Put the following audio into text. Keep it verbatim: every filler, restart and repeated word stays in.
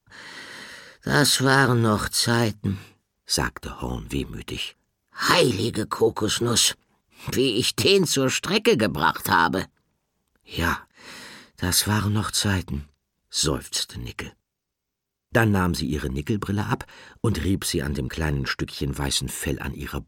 Das waren noch Zeiten, sagte Horn wehmütig. Heilige Kokosnuss, wie ich den zur Strecke gebracht habe. Ja, das waren noch Zeiten, seufzte Nickel. Dann nahm sie ihre Nickelbrille ab und rieb sie an dem kleinen Stückchen weißen Fell an ihrer